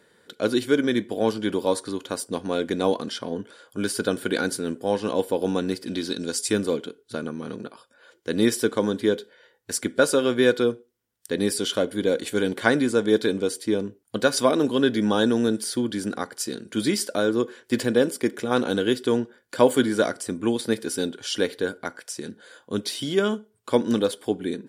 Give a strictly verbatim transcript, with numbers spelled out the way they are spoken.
Also ich würde mir die Branchen, die du rausgesucht hast, nochmal genau anschauen und liste dann für die einzelnen Branchen auf, warum man nicht in diese investieren sollte, seiner Meinung nach. Der nächste kommentiert, es gibt bessere Werte. Der nächste schreibt wieder, ich würde in keinen dieser Werte investieren. Und das waren im Grunde die Meinungen zu diesen Aktien. Du siehst also, die Tendenz geht klar in eine Richtung, kaufe diese Aktien bloß nicht, es sind schlechte Aktien. Und hier kommt nun das Problem.